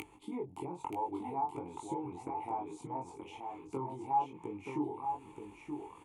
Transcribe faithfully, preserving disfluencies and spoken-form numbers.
He had guessed what would happen as soon as they had his message, though he hadn't been sure.